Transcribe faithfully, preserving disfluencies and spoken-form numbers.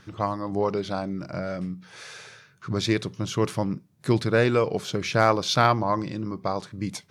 gehangen worden zijn um, gebaseerd op een soort van culturele of sociale samenhang in een bepaald gebied.